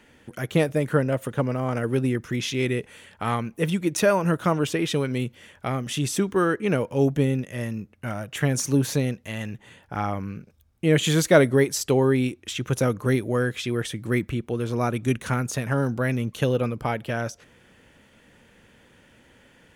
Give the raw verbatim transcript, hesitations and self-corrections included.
I can't thank her enough for coming on. I really appreciate it. Um, if you could tell in her conversation with me, um, she's super, you know, open and uh, translucent, and um, you know, she's just got a great story. She puts out great work. She works with great people. There's a lot of good content. Her and Brandon kill it on the podcast.